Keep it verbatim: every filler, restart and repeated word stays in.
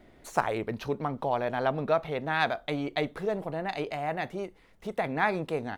ใส่เป็นชุดมังกรเลยนะแล้วมึงก็เพ้นหน้าแบบไอ้ไอ้เพื่อนคนนั้นน่ะไอ้แอนน่ะที่ที่แต่งหน้าเก่งๆอ่ะ